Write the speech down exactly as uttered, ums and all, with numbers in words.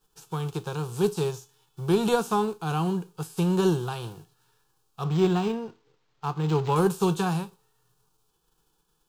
इस पॉइंट की तरफ, which is build your song around a single line. अब ये लाइन आपने जो वर्ड सोचा है